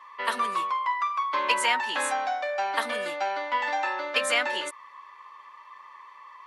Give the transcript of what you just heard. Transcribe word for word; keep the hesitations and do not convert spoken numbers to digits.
Harmonie. Exam piece. Harmonie. Exam piece.